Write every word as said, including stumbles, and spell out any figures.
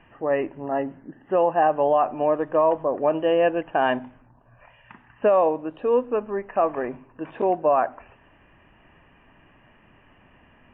plate, and I still have a lot more to go, but one day at a time. So, the tools of recovery, the toolbox.